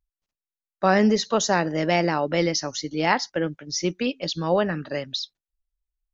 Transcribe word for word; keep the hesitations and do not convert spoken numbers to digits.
Poden disposar de vela o veles auxiliars però en principi es mouen amb rems.